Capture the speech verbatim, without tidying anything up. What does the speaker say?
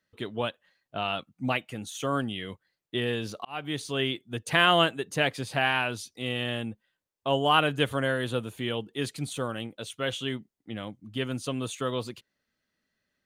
look at what uh, might concern you is obviously the talent that Texas has in a lot of different areas of the field is concerning, especially, you know, given some of the struggles that